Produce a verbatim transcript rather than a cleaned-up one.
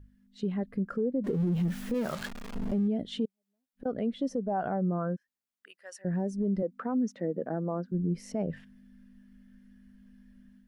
She had concluded that he had failed, and yet she felt anxious about Armand because her husband had promised her that Armand would be safe.